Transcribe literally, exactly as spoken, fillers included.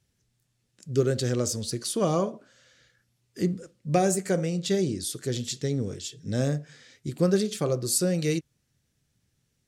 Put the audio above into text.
durante a relação sexual. E basicamente é isso que a gente tem hoje, né? E quando a gente fala do sangue, aí